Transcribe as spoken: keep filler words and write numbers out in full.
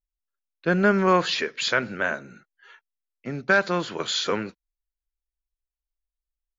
The number of ships and men in battles was sometimes